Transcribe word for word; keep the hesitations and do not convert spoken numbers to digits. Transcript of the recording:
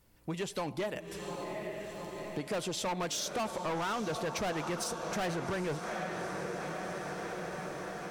We just don't get it. Because there's so much stuff around us that try to get, tries to bring us,